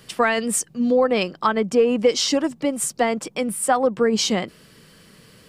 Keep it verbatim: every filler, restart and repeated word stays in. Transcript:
Friends mourning on a day that should have been spent in celebration.